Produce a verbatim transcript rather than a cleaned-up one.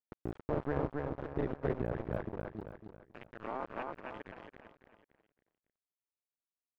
program by David Brady.